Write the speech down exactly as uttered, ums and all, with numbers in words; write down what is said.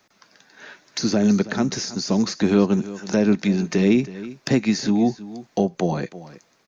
Zu seinen bekanntesten Songs gehören "That'll Be the Day", "Peggy Sue", "Oh Boy!